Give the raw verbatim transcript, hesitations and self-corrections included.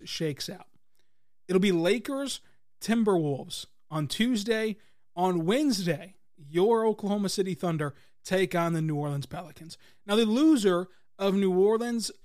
shakes out. It'll be Lakers, Timberwolves on Tuesday. On Wednesday, your Oklahoma City Thunder take on the New Orleans Pelicans. Now, the loser of New Orleans